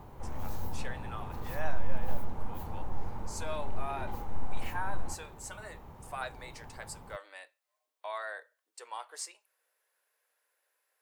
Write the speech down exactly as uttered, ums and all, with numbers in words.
Sharing the knowledge. Yeah, yeah, yeah. Cool, cool. So uh, we have, so some of the five major types of government are democracy,